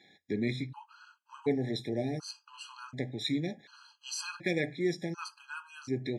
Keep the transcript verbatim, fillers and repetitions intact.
de México, buenos restaurantes, alta cocina. Y cerca de aquí están las pirámides de Teotihuacán.